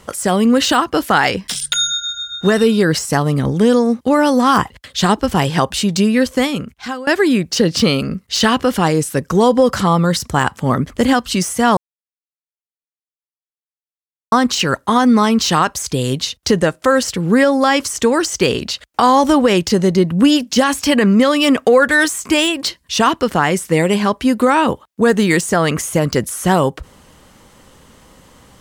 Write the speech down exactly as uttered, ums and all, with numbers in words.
Selling with Shopify. Whether you're selling a little or a lot, Shopify helps you do your thing, however you cha-ching. Shopify is the global commerce platform that helps you sell. Launch your online shop stage to the first real-life store stage, all the way to the did we just hit a million orders stage? Shopify's there to help you grow. Whether you're selling scented soap